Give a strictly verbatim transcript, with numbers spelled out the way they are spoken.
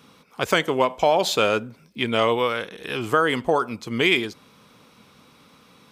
I think of what Paul said, you know, uh, it was very important to me.